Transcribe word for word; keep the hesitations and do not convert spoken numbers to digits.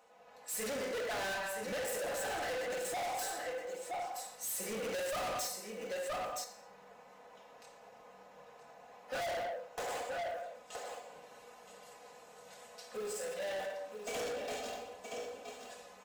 Celine de Céline, c'est pour ça qu'elle était forte, elle était forte. Celine est forte, Celine est forte. Que le Seigneur, que le Seigneur.